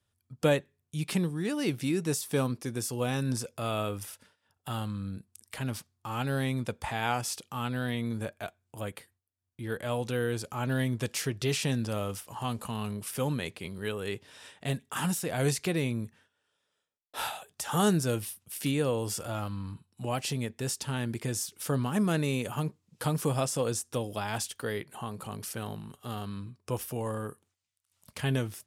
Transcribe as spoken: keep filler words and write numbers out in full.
but you can really view this film through this lens of um, kind of honoring the past, honoring the uh, like your elders, honoring the traditions of Hong Kong filmmaking, really. And honestly, I was getting tons of feels um, watching it this time, because for my money, Hong Kung Fu Hustle is the last great Hong Kong film um, before kind of